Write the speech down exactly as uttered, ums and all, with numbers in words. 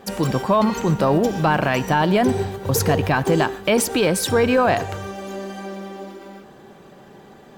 punto com punto a u barra Italian o scaricate la S B S Radio app.